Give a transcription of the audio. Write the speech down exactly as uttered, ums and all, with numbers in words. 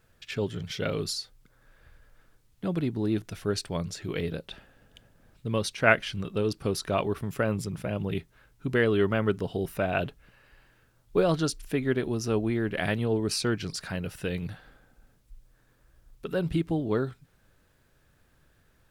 children's shows. Nobody believed the first ones who ate it. The most traction that those posts got were from friends and family who barely remembered the whole fad. We all just figured it was a weird annual resurgence kind of thing. But then people were